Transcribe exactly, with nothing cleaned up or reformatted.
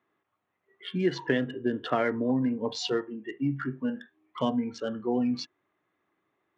He spent the entire morning observing the infrequent comings and goings.